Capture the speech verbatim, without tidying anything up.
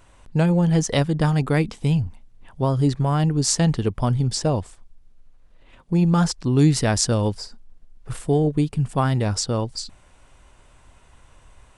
No one has ever done a great thing while his mind was centered upon himself. We must lose ourselves before we can find ourselves.